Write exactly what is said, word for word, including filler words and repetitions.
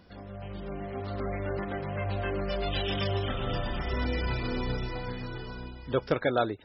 Doctor Kalali,